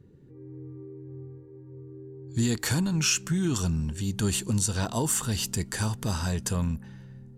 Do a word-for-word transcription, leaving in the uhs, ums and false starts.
Wir können spüren, wie durch unsere aufrechte Körperhaltung